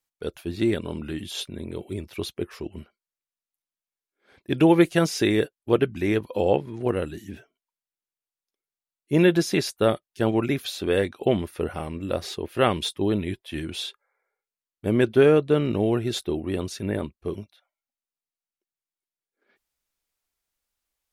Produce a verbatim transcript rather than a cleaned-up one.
för genomlysning och introspektion. Det är då vi kan se vad det blev av våra liv. In i det sista kan vår livsväg omförhandlas och framstå i nytt ljus, men med döden når historien sin ändpunkt.